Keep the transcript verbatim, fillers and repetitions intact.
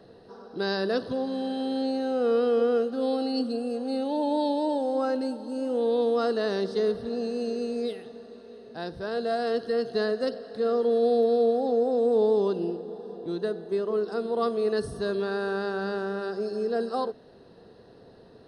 ما لكم من دونه من ولي ولا شفيع أفلا تتذكرون يدبر الأمر من السماء إلى الأرض